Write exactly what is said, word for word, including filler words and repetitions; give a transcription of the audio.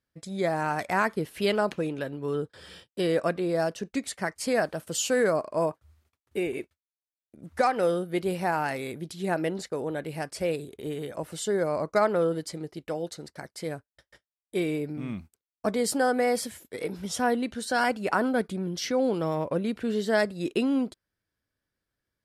de er ærkefjender på en eller anden måde. Øh, og det er Toddyks karakter, der forsøger at øh, gøre noget ved, det her, øh, ved de her mennesker under det her tag, øh, og forsøger at gøre noget ved Timothy Daltons karakter. Øh, mm. Og det er sådan noget med, så, øh, så lige pludselig er de andre dimensioner, og lige pludselig så er de ingen